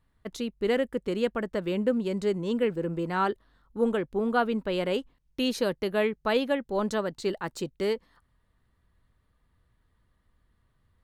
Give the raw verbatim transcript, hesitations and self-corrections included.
பற்றி பிறருக்குத் தெரியப்படுத்த வேண்டும் என்று நீங்கள் விரும்பினால், உங்கள் பூங்காவின் பெயரை டி-ஷர்ட்டுகள், பைகள் போன்றவற்றில் அச்சிட்டு